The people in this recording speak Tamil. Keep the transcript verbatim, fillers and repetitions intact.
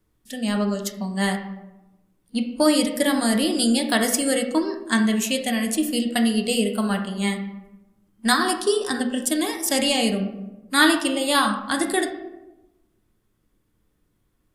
ஞாபகம் வச்சுக்கோங்க. இப்போ இருக்கிற மாதிரி நீங்கள் கடைசி வரைக்கும் அந்த விஷயத்தை நினச்சி ஃபீல் பண்ணிக்கிட்டே இருக்க மாட்டீங்க. நாளைக்கு அந்த பிரச்சனை சரியாயிரும். நாளைக்கு இல்லையா, அதுக்கு